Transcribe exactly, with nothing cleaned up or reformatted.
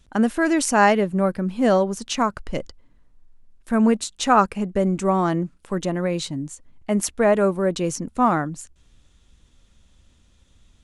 On the further side of Norcombe Hill was a chalk pit, from which chalk had been drawn for generations and spread over adjacent farms.